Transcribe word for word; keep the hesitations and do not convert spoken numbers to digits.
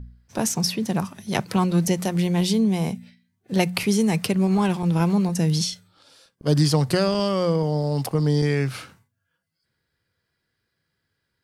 passe ensuite? Alors, il y a plein d'autres étapes, j'imagine, mais la cuisine, à quel moment elle rentre vraiment dans ta vie? Bah, disons que euh, entre mes...